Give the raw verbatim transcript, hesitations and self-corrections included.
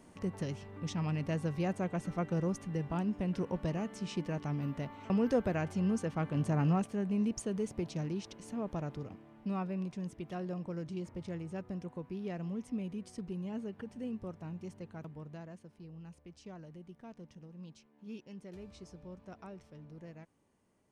De țări își amanetează viața ca să facă rost de bani pentru operații și tratamente. Multe operații nu se fac în țara noastră din lipsă de specialiști sau aparatură. Nu avem niciun spital de oncologie specializat pentru copii, iar mulți medici subliniază cât de important este ca abordarea să fie una specială, dedicată celor mici. Ei înțeleg și suportă altfel durerea.